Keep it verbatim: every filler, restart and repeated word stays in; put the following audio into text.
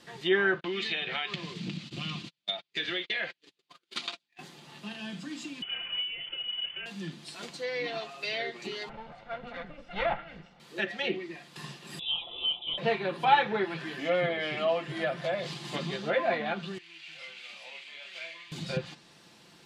Deer booze head hunt. Wow. Because uh, right there. I appreciate Ontario Bear Deer Moose Hunter. Yeah, that's me. Take a five-way with you. Yeah, yeah, yeah, O G F A. Fucking right I am. That's